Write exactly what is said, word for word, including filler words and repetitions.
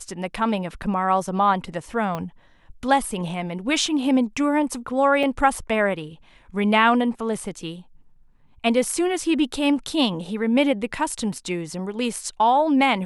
in the coming of Kamar al-Zaman to the throne, blessing him and wishing him endurance of glory and prosperity, renown and felicity. And as soon as he became king, he remitted the customs dues and released all men